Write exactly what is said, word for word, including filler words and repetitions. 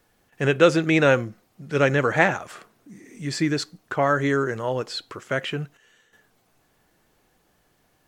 And it doesn't mean I'm that I never have. You see this car here in all its perfection?